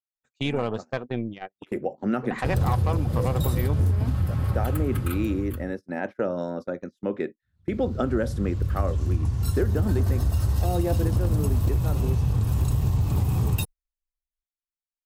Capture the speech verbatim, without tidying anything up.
كتير ولا بستخدم يعني Okay, well, I'm not gonna حاجات أعطال مكررة كل يوم. God made weed and it's natural, so I can smoke it. People underestimate the power of weed. They're dumb. They think, oh yeah, but it doesn't really, it's not really